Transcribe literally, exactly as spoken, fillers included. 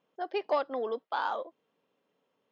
แล้วพี่โกรธหนูหรือเปล่า